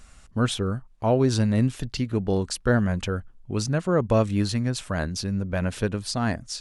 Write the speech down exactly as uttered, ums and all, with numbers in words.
Mercer, always an indefatigable experimenter, was never above using his friends in the benefit of science.